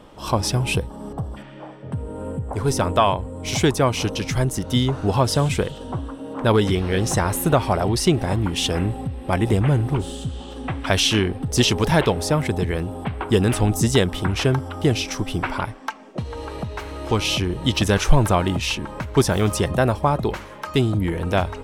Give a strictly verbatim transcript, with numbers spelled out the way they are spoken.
号香水。你会想到是睡觉时只穿几滴五号香水，那位引人遐思的好莱坞性感女神玛丽莲·梦露，还是即使不太懂香水的人也能从极简瓶身辨识出品牌，或是一直在创造历史，不想用简单的花朵定义女人的